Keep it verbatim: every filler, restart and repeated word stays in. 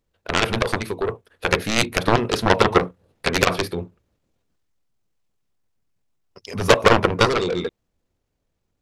انا عارف ان انت اصلا ليك في الكوره، فكان في كرتون اسمه ابطال الكره كان بيجي على سبيس تون. بالظبط، لو انت منتظر ال- ال-